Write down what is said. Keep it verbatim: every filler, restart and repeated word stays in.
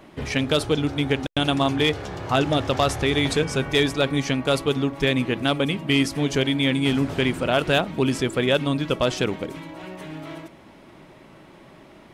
શંકાસ્પદ લૂંટની ઘટનાના મામલે હાલમાં તપાસ થઈ રહી છે। સત્યાવીસ લાખની શંકાસ્પદ લૂંટ થયાની ઘટના બની। બે ઇસમો છરીની અણીએ લૂંટ કરી ફરાર થયા। પોલીસે ફરિયાદ નોંધી તપાસ શરૂ કરી।